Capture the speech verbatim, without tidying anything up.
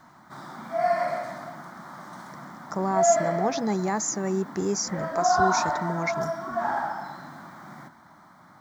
классно можно я свои песню послушать можно